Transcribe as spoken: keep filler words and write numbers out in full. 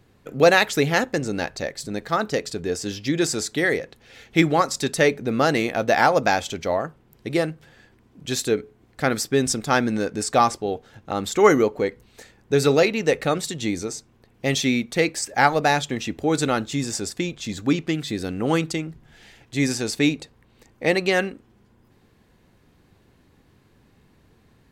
What actually happens in that text, in the context of this, is Judas Iscariot. He wants to take the money of the alabaster jar. Again, just to kind of spend some time in the, this gospel um, story real quick. There's a lady that comes to Jesus, and she takes alabaster and she pours it on Jesus' feet. She's weeping. She's anointing Jesus' feet. And again,